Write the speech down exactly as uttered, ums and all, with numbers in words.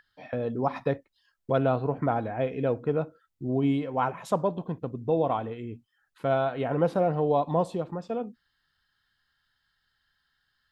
لوحدك ولا هتروح مع العائله وكده، و- وعلى حسب برضك انت بتدور على ايه. فيعني مثلا هو مصيف مثلا.